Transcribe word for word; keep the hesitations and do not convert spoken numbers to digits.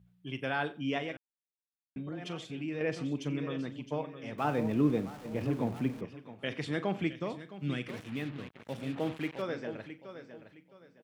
Literal, y hay muchos líderes y muchos miembros de un equipo evaden, eluden, que es el conflicto. Pero es que si no hay conflicto, no hay crecimiento. O un conflicto desde el conflicto desde el